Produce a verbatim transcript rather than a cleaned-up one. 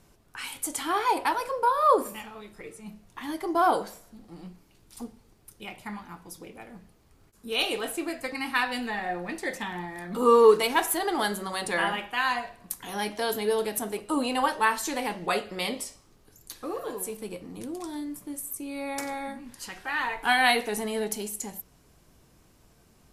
It's a tie. I like them both. No, you're crazy. I like them both. Mm-mm. Yeah, caramel apple's way better. Yay, let's see what they're going to have in the winter time. Ooh, they have cinnamon ones in the winter. I like that. I like those. Maybe they'll get something. Ooh, you know what? Last year they had white mint. Ooh. Let's see if they get new ones this year. Check back. All right, if there's any other taste tests.